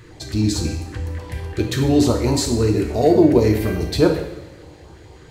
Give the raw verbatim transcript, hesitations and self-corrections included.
Easy. The tools are insulated all the way from the tip